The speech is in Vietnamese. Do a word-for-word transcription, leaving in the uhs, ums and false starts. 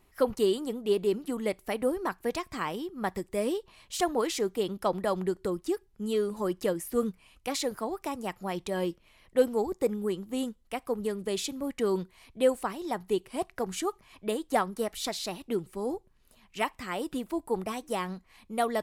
Không chỉ những địa điểm du lịch phải đối mặt với rác thải mà thực tế, sau mỗi sự kiện cộng đồng được tổ chức như hội chợ xuân, các sân khấu ca nhạc ngoài trời, đội ngũ tình nguyện viên, các công nhân vệ sinh môi trường đều phải làm việc hết công suất để dọn dẹp sạch sẽ đường phố. Rác thải thì vô cùng đa dạng, nào là